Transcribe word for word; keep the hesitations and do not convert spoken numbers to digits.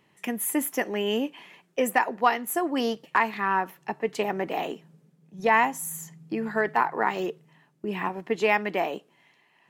consistently is that once a week I have a pajama day. Yes, you heard that right. We have a pajama day.